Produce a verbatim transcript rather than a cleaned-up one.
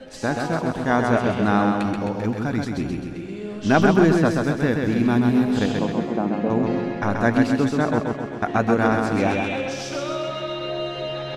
Tak sa odchádza od náuky o Eucharistii. Navrhuje sa sväté prijímanie pre protestantov a takisto sa od adorácia